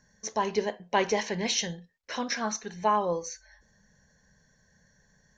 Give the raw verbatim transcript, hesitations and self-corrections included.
By, de by definition, contrast with vowels.